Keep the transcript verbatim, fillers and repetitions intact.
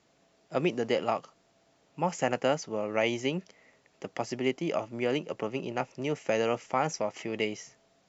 amid the deadlock more senators were raising the possibility of merely approving enough new federal funds for a few days